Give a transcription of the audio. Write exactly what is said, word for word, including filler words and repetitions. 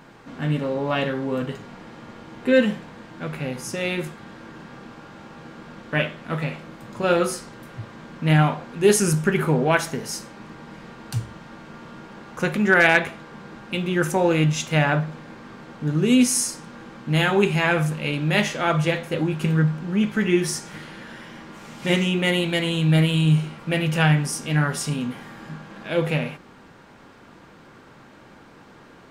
I need a lighter wood. Good. Okay, save. Right, okay. Close. Now, this is pretty cool. Watch this. Click and drag into your foliage tab. Release. Now we have a mesh object that we can re reproduce many, many, many, many, many times in our scene. Okay.